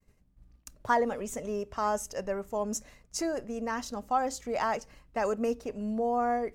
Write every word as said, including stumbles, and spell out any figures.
Parliament recently passed the reforms to the National Forestry Act that would make it more